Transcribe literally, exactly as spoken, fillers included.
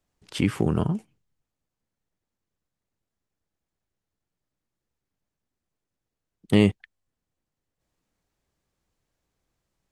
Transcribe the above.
Chifu, ¿no? Eh,